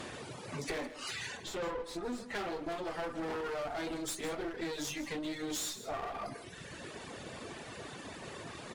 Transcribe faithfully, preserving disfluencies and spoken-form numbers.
Okay, so so this is kind of one of the hardware uh, items. The other is you can use uh,